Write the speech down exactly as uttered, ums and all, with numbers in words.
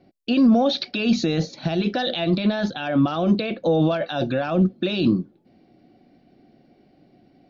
In most cases, helical antennas are mounted over a ground plane.